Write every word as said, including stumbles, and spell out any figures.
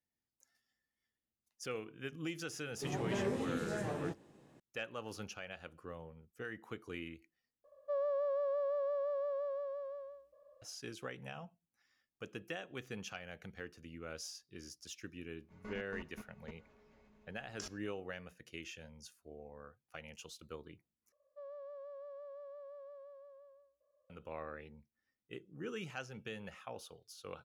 So it leaves us in a situation where, where debt levels in China have grown very quickly. Is right now, but the debt within China compared to the U S is distributed very differently, and that has real ramifications for financial stability. And the borrowing, it really hasn't been households. So